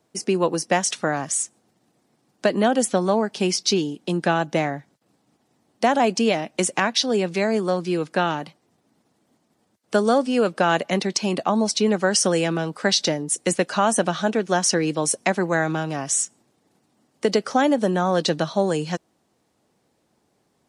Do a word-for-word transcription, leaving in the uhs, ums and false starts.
be what was best for us. But notice the lowercase g in God there. That idea is actually a very low view of God. The low view of God entertained almost universally among Christians is the cause of a hundred lesser evils everywhere among us. The decline of the knowledge of the holy has